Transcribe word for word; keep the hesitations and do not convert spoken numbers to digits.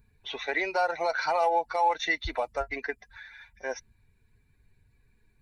suferind, dar la, ca, la, ca orice echipă, atât din cât